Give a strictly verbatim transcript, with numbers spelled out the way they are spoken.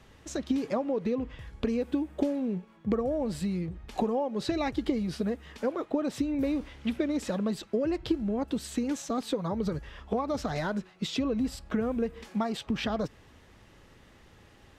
Essa aqui é o modelo preto com bronze, cromo, sei lá o que que é isso, né? É uma cor assim meio diferenciada, mas olha que moto sensacional, meus amigos. Rodas raiadas, estilo ali Scrambler, mais puxada.